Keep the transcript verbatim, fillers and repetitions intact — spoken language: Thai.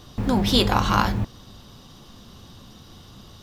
หนูผิดเหรอคะ